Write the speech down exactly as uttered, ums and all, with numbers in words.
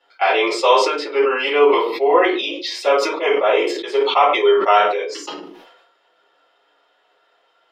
Adding salsa to the burrito before each subsequent bite is a popular practice.